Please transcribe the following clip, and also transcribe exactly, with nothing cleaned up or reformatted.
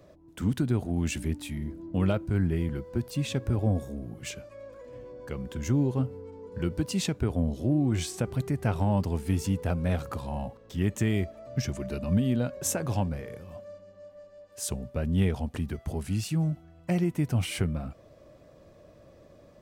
Toute de rouge vêtue, on l'appelait le petit chaperon rouge. Comme toujours, le petit chaperon rouge s'apprêtait à rendre visite à Mère Grand, qui était, je vous le donne en mille, sa grand-mère. Son panier rempli de provisions, elle était en chemin.